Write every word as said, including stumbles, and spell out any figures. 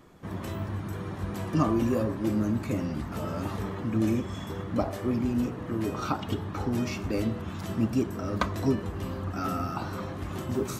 not really a woman can uh, do it, but really need to hard to push, then make it a good uh, good